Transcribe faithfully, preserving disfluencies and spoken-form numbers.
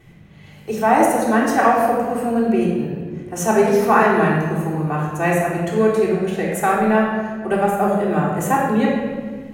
Ich weiß, dass manche auch vor Prüfungen beten. Das habe ich vor allen meinen Prüfungen gemacht, sei es Abitur, theologische Examina oder was auch immer. Es hat mir